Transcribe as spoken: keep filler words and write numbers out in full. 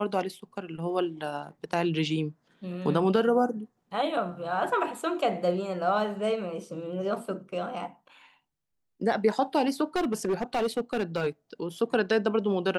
برضو عليه السكر اللي هو ال- بتاع الرجيم، وده امم مضر برضو. ايوه، ب- اصلا بحسهم كدابين، اللي هو ازاي مش من غير سكر يعني. لا بيحطوا عليه سكر، بس بيحطوا عليه سكر الدايت، والسكر الدايت ده برضو مضر